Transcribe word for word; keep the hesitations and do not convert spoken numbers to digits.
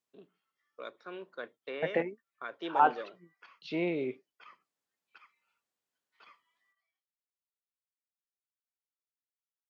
प्रथम कटे हाथी बन जाऊं। जी